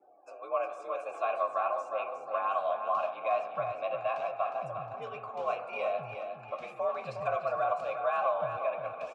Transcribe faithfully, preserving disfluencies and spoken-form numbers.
We wanted to see what's inside of a rattlesnake rattle. A lot of you guys have recommended that, and I thought that's a really cool idea. But before we just cut open a rattlesnake rattle, we gotta go to